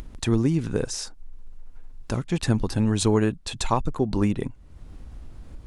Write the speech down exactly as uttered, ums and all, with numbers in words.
To relieve this, Doctor Templeton resorted to topical bleeding.